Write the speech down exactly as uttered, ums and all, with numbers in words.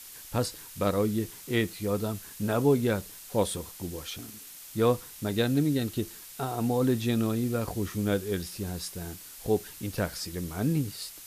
پس برای اعتیادم نباید پاسخگو باشم. یا مگر نمیگن که اعمال جنایی و خشونت ارثی هستند؟ خب این تقصیر من نیست.